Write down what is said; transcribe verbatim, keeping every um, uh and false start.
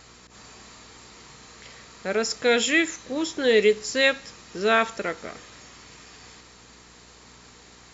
Расскажи вкусный рецепт завтрака.